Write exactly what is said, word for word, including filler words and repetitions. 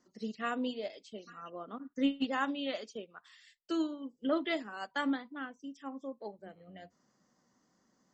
three time a chain, no, three time a chain. To load a hat, a man, see, chance of both of you.